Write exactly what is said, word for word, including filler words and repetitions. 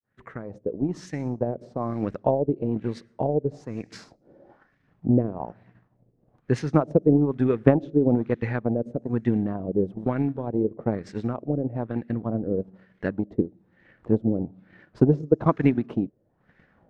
Christ, that we sing that song with all the angels, all the saints now. This is not something we will do eventually when we get to heaven. That's something we do now. There's one body of Christ. There's not one in heaven and one on earth. That'd be two. There's one. So this is the company we keep.